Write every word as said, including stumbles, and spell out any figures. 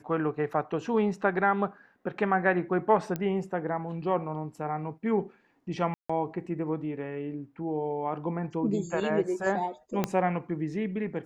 quello che hai fatto su Instagram, perché magari quei post di Instagram un giorno non saranno più, diciamo, che ti devo dire, il tuo argomento di Visibili, interesse, certo. non saranno più visibili perché